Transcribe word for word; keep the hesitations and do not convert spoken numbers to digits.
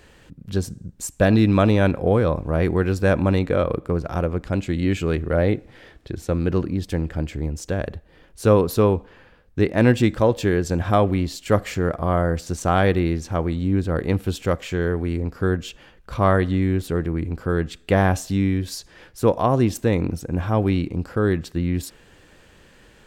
just spending money on oil, right? Where does that money go? It goes out of a country usually, right? To some Middle Eastern country instead. So, so the energy cultures and how we structure our societies, how we use our infrastructure, we encourage car use or do we encourage gas use? So all these things and how we encourage the use